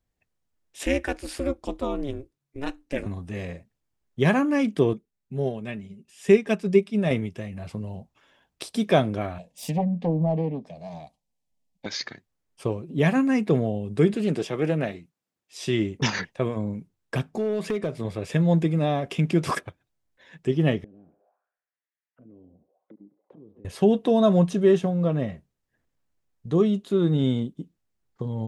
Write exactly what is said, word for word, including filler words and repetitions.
生活することになってるので、やらないともう何、生活できないみたいな、その危機感が自然と生まれるから、確かに。そう、やらないともうドイツ人と喋れないし、多分学校生活のさ、専門的な研究とかできないから、あの、多分ね、相当なモチベーションがね、ドイツにいその